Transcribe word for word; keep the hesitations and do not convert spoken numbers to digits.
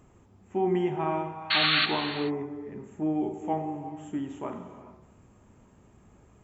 Fu Miha, Han Guangwei, and Fu Fong Swee Suan.